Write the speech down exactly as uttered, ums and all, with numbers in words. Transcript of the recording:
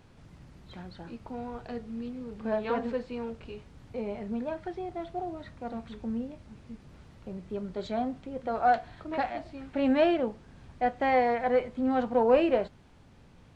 Já, já. E com a de milho, de milhão, faziam o quê? A de milhão fazia das broas, que era o que se comia. E metia muita gente. Então, como é que faziam? Primeiro, até era, tinham as broeiras.